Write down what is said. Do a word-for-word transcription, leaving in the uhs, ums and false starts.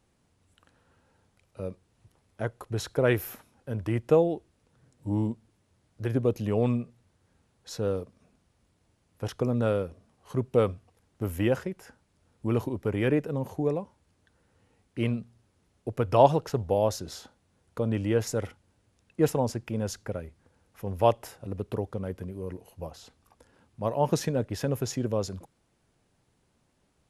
Uh, ek beskryf in detail hoe derde Bataljon se verskillende groepe beweeg het, hoe hulle geopereer het in Angola, en op 'n daaglikse basis kan die leser eerstehandse kennis kry van wat hulle betrokkenheid in die oorlog was. Maar aangesien ek die sinoffisier was en